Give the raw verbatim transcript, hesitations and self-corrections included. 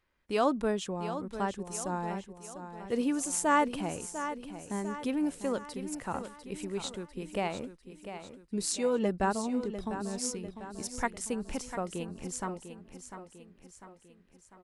The old bourgeois the old replied bourgeois, with a sigh that he was a sad case, and giving a fillip to his cuff if he wished to appear gay, Monsieur le Baron de Pontmercy is practising pettifogging in some